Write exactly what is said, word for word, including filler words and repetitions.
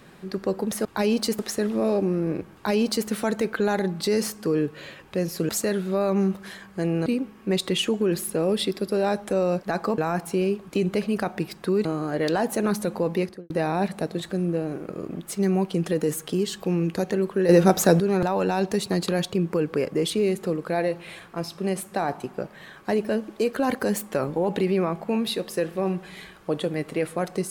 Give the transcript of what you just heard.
După cum se aici se observă, aici este foarte clar gestul pensului. Observăm în meșteșugul său și totodată dacă relației din tehnica picturii, relația noastră cu obiectul de artă, atunci când ținem ochii întredeschiși, cum toate lucrurile de fapt se adună la oaltă și în același timp pâlpâie, deși este o lucrare, am spune, statică. Adică e clar că stă. O privim acum și observăm o geometrie foarte